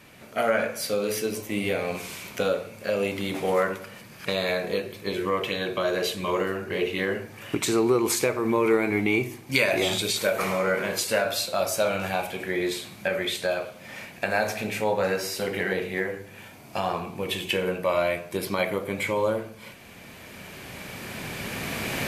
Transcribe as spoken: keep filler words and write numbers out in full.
Alright, so this is the, um, the L E D board, and it is rotated by this motor right here. Which is a little stepper motor underneath? Yeah, it's yeah. just a stepper motor, and it steps uh, seven and a half degrees every step. And that's controlled by this circuit right here, um, which is driven by this microcontroller.